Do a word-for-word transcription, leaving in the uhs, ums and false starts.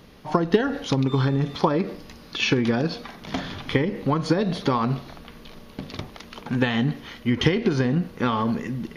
right there. So I'm gonna go ahead and hit play to show you guys. Okay, once that's done, then your tape is in. Um,